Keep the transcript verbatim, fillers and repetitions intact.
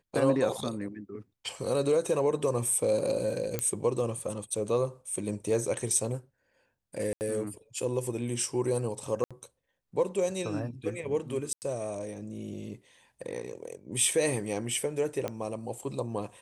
انا بتعمل ايه اصلا اليومين دول؟ انا دلوقتي انا برضو انا في في برضو انا في انا في صيدله في الامتياز اخر سنه. آه، امم ان شاء الله فاضل لي شهور يعني واتخرج. برضو يعني تمام الدنيا جدا. برضو مم. لسه يعني. آه، مش فاهم يعني مش فاهم دلوقتي لما لما المفروض لما